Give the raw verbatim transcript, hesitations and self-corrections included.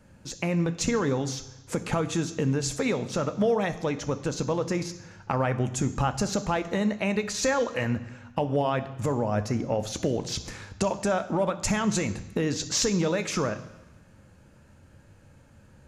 and materials for coaches in this field so that more athletes with disabilities are able to participate in and excel in a wide variety of sports. Doctor Robert Townsend is Senior Lecturer